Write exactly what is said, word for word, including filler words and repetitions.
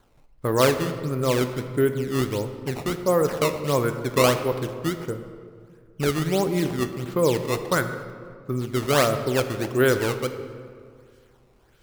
Arising from the knowledge of good and evil, insofar as such knowledge desires what is future, may be more easily controlled or quenched than the desire for what is agreeable.